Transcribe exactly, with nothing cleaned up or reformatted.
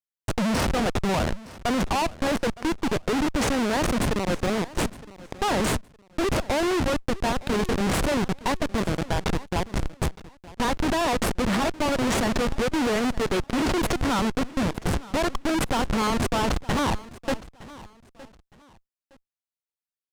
so much more. And it's all priced at fifty to eighty percent less than similar brands. Plus, these only work with factories in safe, ethical manufacturing practices. Pack your bags with high-quality essentials you'll be wearing for vacations to come with Quince. Go to quince dot com slash pack.